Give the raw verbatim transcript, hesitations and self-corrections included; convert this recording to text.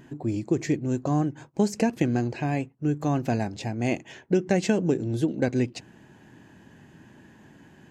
Quý của chuyện nuôi con, podcast về mang thai, nuôi con và làm cha mẹ, được tài trợ bởi ứng dụng đặt lịch